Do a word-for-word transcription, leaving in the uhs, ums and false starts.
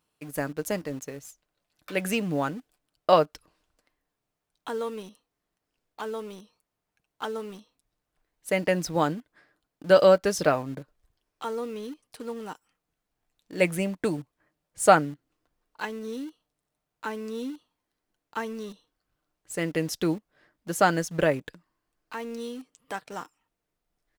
Example sentences. Lexeme one. Earth. Alomi. Alomi. Alomi. Sentence one. The earth is round. Alomi tulungla. Lexeme two. Sun. Ani. Ani. Ani. Sentence two. The sun is bright. Ani takla.